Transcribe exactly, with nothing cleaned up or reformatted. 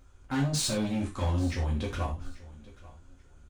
And so you've gone and joined a club.